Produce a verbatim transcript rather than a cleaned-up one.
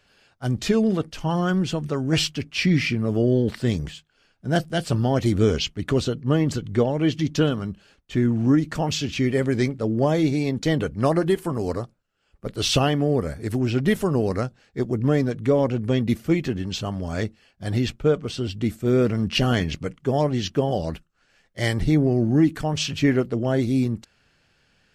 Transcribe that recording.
until the times of the restitution of all things. And that, that's a mighty verse, because it means that God is determined to reconstitute everything the way he intended, not a different order, but the same order. If it was a different order, it would mean that God had been defeated in some way and his purposes deferred and changed. But God is God, and he will reconstitute it the way he intended.